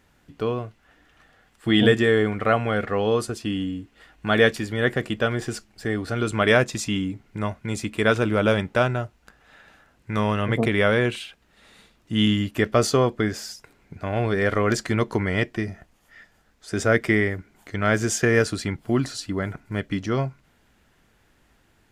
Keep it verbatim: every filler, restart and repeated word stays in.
y todo. Fui y le llevé un ramo de rosas y mariachis. Mira que aquí también se, se usan los mariachis y no, ni siquiera salió a la ventana. No, no me quería ver. ¿Y qué pasó? Pues, no, errores que uno comete. Usted sabe que, que uno a veces cede a sus impulsos y bueno, me pilló.